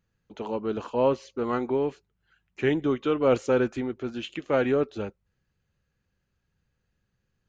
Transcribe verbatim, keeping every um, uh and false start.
متقابل خاص به من گفت که این دکتر بر سر تیم پزشکی فریاد زد.